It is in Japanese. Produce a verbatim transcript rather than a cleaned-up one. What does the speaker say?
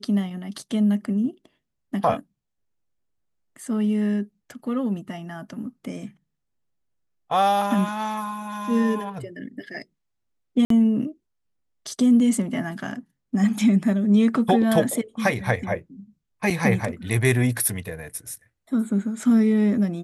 きないような危険な国、なんはい。かそういうところを見たいなと思って、感じ、普通なんあていうんだろう、だから危険、危険ですみたいな、なんか、なんていうんだろう、入ー、と、と、国が制限はいされはいはい。てるはいはいはい。国とか、レベルいくつみたいなやつですね。そうそうそう、そういうのに